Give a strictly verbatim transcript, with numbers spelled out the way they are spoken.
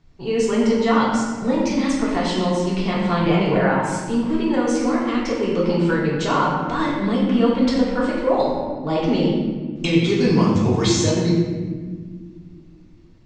Use LinkedIn Jobs. LinkedIn has professionals you can't find anywhere else, including those who aren't actively looking for a new job, but might be open to the perfect role, like me. In a given month, over seventy